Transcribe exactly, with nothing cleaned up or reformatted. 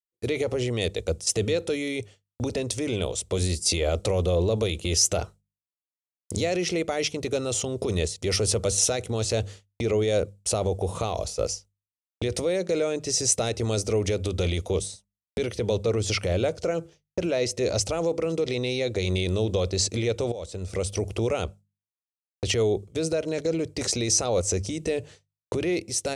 Reikia pažymėti, kad stebėtojui būtent Vilniaus pozicija atrodo labai keista. Ją rišliai paaiškinti gana sunku, nes viešuose pasisakymuose vyrauja sąvokų chaosas. Lietuvoje galiojantis įstatymas draudžia du dalykus – pirkti baltarusišką elektrą ir leisti Astravo branduoliniai jėgainiai naudotis Lietuvos infrastruktūra. Tačiau vis dar negaliu tiksliai savo atsakyti, kuri įstatymą